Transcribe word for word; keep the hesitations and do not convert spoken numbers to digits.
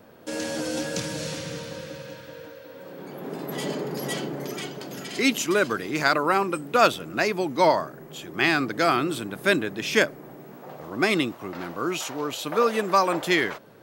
Each Liberty had around a dozen naval guards who manned the guns and defended the ship. The remaining crew members were civilian volunteers.